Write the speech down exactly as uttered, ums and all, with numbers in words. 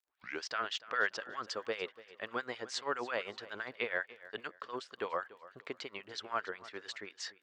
The astonished birds at once obeyed, and when they had soared away into the night air, the Knook closed the door and continued his wandering through the streets.